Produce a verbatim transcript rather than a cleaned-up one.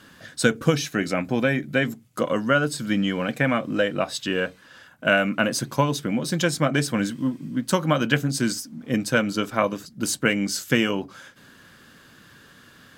So Push, for example, they, they've got a relatively new one. It came out late last year, um, and it's a coil spring. What's interesting about this one is we, we talk about the differences in terms of how the, the springs feel.